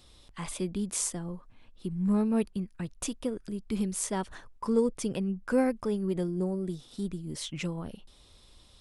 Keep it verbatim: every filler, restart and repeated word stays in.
As he did so, he murmured inarticulately to himself, gloating and gurgling with a lonely, hideous joy.